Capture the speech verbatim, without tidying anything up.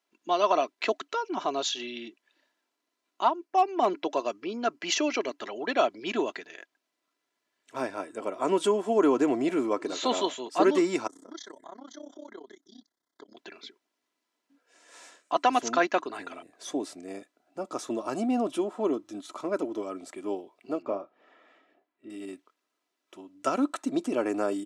まあだから極端な話、アンパンマンとかがみんな美少女だったら俺らは見るわけで。はいはい。だからあの情報量でも見るわけだから。そうそうそう。それでいいはずだ。むしろあの情報量でいいって思ってるんですよ。頭使いたくないから。そうですね。なんかそのアニメの情報量っていうのちょっと考えたことがあるんですけど、なんか、うん、えー、っとだるくて見てられない